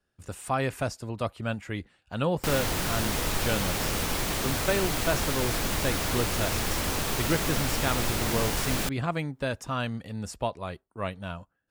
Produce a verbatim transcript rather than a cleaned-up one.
of the Fire Festival documentary, an author and journalist. From failed festivals to fake blood tests, the grifters and scammers of the world seem to be having their time in the spotlight right now.